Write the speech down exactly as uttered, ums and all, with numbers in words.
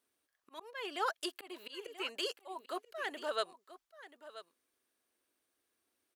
ముంబైలో ఇక్కడి వీధి తిండి ఓ గొప్ప అనుభవం.